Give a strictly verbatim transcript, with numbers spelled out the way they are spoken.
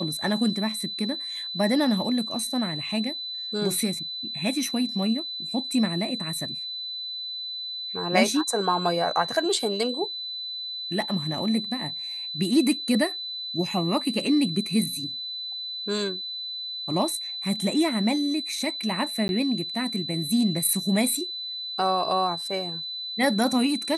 خالص، انا كنت بحسب كده. وبعدين انا هقول لك اصلا على حاجه. مم. بصي يا ستي، هاتي شويه ميه وحطي معلقه عسل. معلقه ماشي. عسل مع ميه اعتقد مش هندمجوا. لا، ما انا هقول لك بقى. بايدك كده، وحركي كانك بتهزي. امم. خلاص، هتلاقيه عمل لك شكل، عارفه الرنج بتاعت البنزين بس خماسي. اه اه عارفاها. ده ده طريقه